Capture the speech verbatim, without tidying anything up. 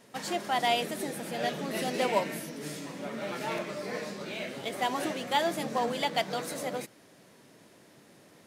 Para esta sensacional función de Vox. Estamos ubicados en Coahuila catorce cero.